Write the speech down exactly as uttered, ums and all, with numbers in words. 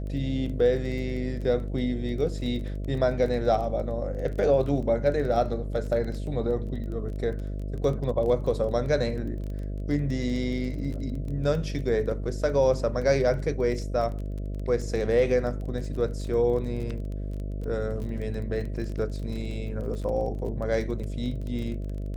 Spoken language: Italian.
tutti belli tranquilli così, li manganellavano. E però tu manganellando non fai stare nessuno tranquillo, perché se qualcuno fa qualcosa lo manganelli. Quindi non ci credo a questa cosa. Magari anche questa può essere vera in alcune situazioni, eh, mi viene in mente situazioni, non lo so, magari con i figli,